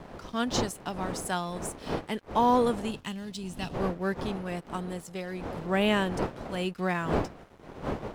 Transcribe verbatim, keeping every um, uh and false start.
conscious of ourselves and all of the energies that we're working with on this very grand playground.